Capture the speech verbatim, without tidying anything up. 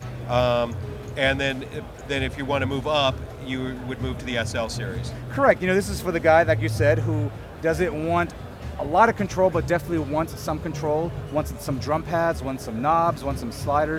Um, and then, then if you want to move up, you would move to the S L series. Correct. You know, this is for the guy, like you said, who doesn't want a lot of control, but definitely wants some control, wants some drum pads, wants some knobs, wants some sliders.